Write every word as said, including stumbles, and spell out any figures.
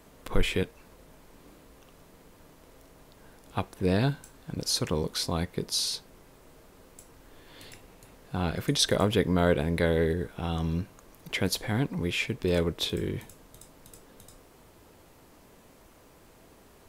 push it up there, and it sort of looks like it's uh, if we just go object mode and go um, transparent, we should be able to